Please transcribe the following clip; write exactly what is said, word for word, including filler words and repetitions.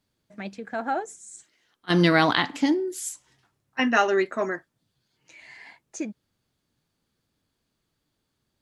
My two co-hosts. I'm Narelle Atkins. I'm Valerie Comer. Today